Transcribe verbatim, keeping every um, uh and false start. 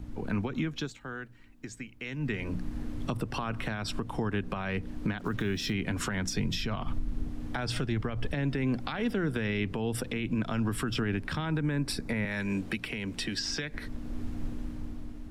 And what you've just heard is the ending of the podcast recorded by Matt Ragushi and Francine Shaw. As for the abrupt ending, either they both ate an unrefrigerated condiment and became too sick,